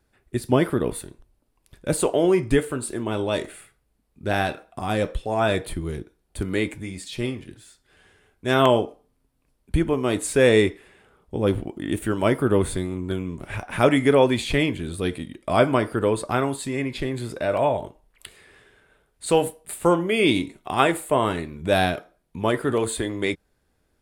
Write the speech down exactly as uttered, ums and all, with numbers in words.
It's microdosing. That's the only difference in my life that I apply to it to make these changes. Now, people might say, well, like, if you're microdosing, then how do you get all these changes? Like, I microdose, I don't see any changes at all. So for me, I find that microdosing makes